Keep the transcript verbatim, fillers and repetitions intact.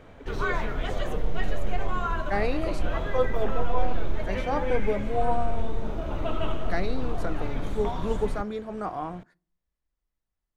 Cái tôi vừa mua cái shop tôi vừa mua cái sản phẩm glucosamine hôm nọ